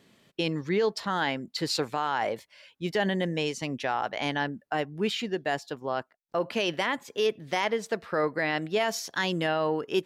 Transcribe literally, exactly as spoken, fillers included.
in real time to survive. You've done an amazing job, and I'm, I wish you the best of luck. Okay, that's it. That is the program. Yes, I know it